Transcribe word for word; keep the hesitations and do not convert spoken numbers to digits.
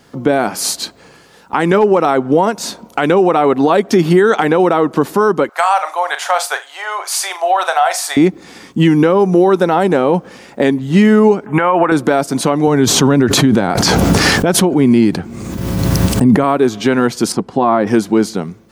best. I know what I want. I know what I would like to hear. I know what I would prefer, but God, I'm going to trust that you see more than I see. You know more than I know, and you know what is best, and so I'm going to surrender to that. That's what we need. And God is generous to supply his wisdom.